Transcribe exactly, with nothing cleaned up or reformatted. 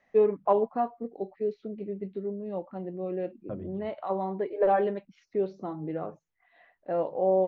diyorum avukatlık okuyorsun gibi bir durumu yok. Hani böyle Tabii ki. ne alanda ilerlemek istiyorsan biraz e, o